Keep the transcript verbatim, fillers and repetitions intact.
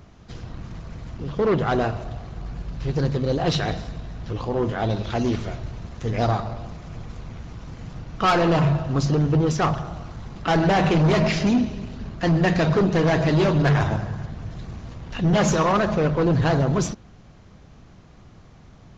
الخروج على فتنة بن الأشعث في الخروج على الخليفة في العراق، قال له مسلم بن يسار، قال لكن يكفي أنك كنت ذاك اليوم معهم، الناس يرونك فيقولون هذا مسلم